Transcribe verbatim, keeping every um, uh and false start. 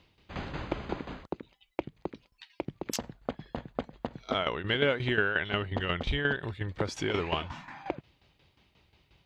Alright, we made it out here, and now we can go in here, and we can press the other one.